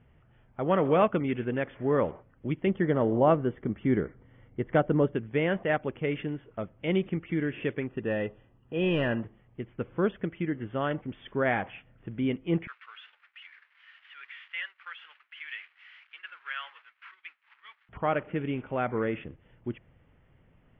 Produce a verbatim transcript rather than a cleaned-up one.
I want to welcome you to the next world. We think you're going to love this computer. It's got the most advanced applications of any computer shipping today, and it's the first computer designed from scratch to be an interpersonal computer, to extend personal computing into the realm of improving group productivity and collaboration, which